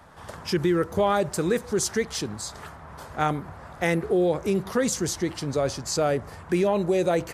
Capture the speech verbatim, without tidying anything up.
should be required to lift restrictions um, and or increase restrictions, I should say, beyond where they